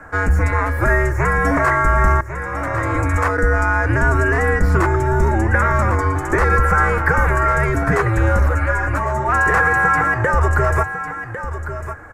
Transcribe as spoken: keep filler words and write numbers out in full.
To my face, yeah. You know that I never let you down. Every time you come around, you pick me up and I know why. Every time I double cup, I double cup.